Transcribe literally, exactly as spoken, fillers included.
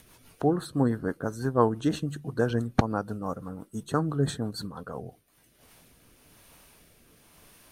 "Puls mój wykazywał dziesięć uderzeń ponad normę i ciągle się wzmagał."